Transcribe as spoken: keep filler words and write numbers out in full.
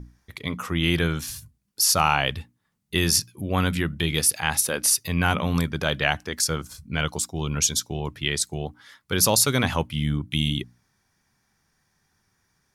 and creative side is one of your biggest assets in not only the didactics of medical school or nursing school or P A school, but it's also going to help you be